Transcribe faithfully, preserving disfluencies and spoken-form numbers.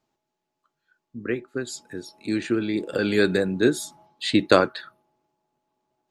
Breakfast is usually earlier than this, she thought.